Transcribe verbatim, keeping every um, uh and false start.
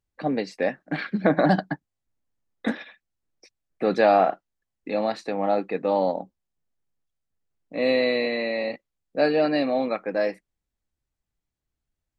勘弁して。と、じゃあ、読ませてもらうけど、えー、ラジオネーム音楽大好き。